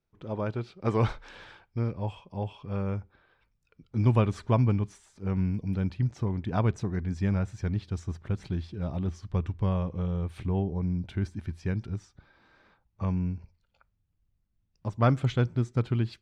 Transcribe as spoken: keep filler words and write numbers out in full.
arbeitet. Also ne, auch, auch äh, nur weil du Scrum benutzt, ähm, um dein Team zu, die Arbeit zu organisieren, heißt es ja nicht, dass das plötzlich äh, alles super duper äh, flow und höchst effizient ist. Ähm, aus meinem Verständnis natürlich